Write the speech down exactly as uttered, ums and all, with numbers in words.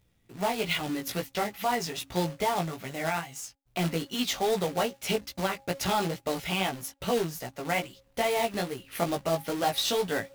Riot helmets with dark visors pulled down over their eyes. And they each hold a white-tipped black baton with both hands, posed at the ready. Diagonally, from above the left shoulder,